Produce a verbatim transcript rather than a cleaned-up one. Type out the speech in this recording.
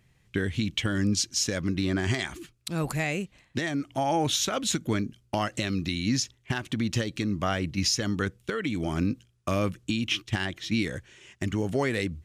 he turns seventy and a half. Okay. Then all subsequent R M Ds have to be taken by December thirty-first of each tax year. And to avoid a